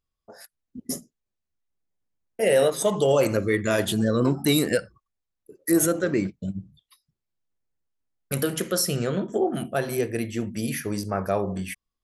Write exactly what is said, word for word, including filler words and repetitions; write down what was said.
É, ela só dói, na verdade, né? Ela não tem. é- Exatamente. Então, tipo assim, eu não vou ali agredir o bicho ou esmagar o bicho.